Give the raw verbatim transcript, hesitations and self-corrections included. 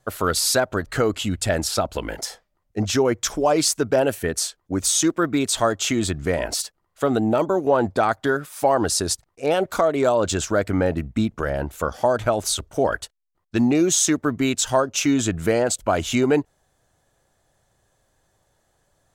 or for a separate C O Q ten supplement. Enjoy twice the benefits with SuperBeets Heart Chews Advanced from the number one doctor, pharmacist, and cardiologist recommended beet brand for heart health support. The new SuperBeets Heart Chews Advanced by Human